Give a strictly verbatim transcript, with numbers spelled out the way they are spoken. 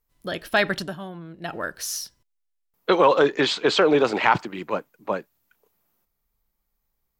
like fiber to the home networks? Well, it, it certainly doesn't have to be, but but